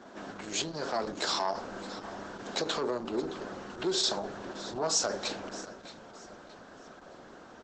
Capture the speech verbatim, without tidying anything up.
du général Gras, quatre-vingt-deux deux cents Moissac.